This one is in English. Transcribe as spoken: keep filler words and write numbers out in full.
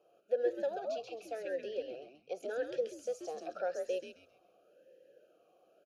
The mythology concerning D N A is not consistent across the